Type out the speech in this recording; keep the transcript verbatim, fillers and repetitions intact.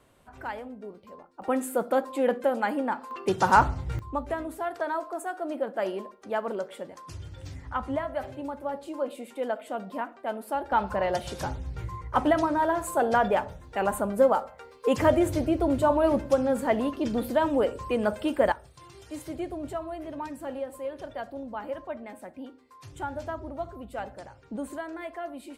कायम दूर ठेवा. आपण सतत चिडतं नाही ना ते पहा, मग त्यानुसार तणाव कसा कमी करता येईल यावर लक्ष द्या. आपल्या व्यक्तिमत्वाची वैशिष्ट्ये लक्षात घ्या, त्यानुसार काम करायला शिका. आपल्या मनाला सल्ला द्या, त्याला समजवा. एखादी स्थिती तुमच्यामुळे उत्पन्न झाली की दुसऱ्यामुळे ते नक्की करा. ती स्थिती तुमच्यामुळे निर्माण झाली असेल तर त्यातून बाहेर पडण्यासाठी शांततापूर्वक विचार करा. दुसऱ्यांना एका विशिष्ट